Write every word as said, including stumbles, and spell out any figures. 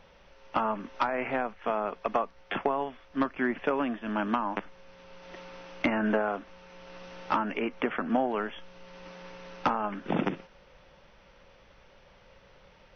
Um, I have uh, about twelve mercury fillings in my mouth, and uh, on eight different molars. Um,